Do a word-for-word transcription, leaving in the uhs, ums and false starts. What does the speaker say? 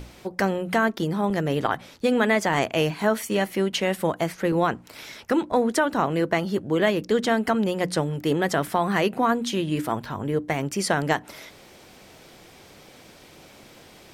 更加健康嘅未來，英文咧就係 A Healthier Future for Everyone。咁澳洲糖尿病協會咧，亦都將今年嘅重點咧就放喺關注預防糖尿病之上嘅。